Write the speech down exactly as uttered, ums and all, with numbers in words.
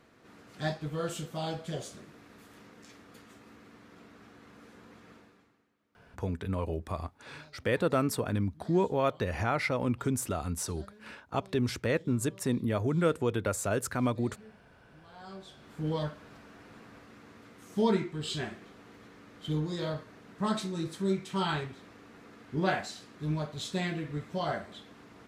at Diversified Testing. In Europa. Später dann zu einem Kurort, der Herrscher und Künstler anzog. Ab dem späten siebzehnten Jahrhundert wurde das Salzkammergut for forty percent. So we are approximately three times less than what the standard requires.